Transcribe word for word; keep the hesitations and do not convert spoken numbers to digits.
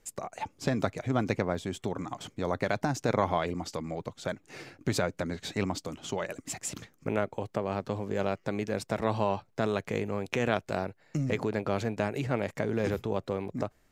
Ja sen takia hyvän tekeväisyysturnaus, jolla kerätään sitten rahaa ilmastonmuutoksen pysäyttämiseksi, ilmaston suojelemiseksi. Mennään kohta vähän tuohon vielä, että miten sitä rahaa tällä keinoin kerätään. Mm. Ei kuitenkaan sentään ihan ehkä yleisötuotoin, mutta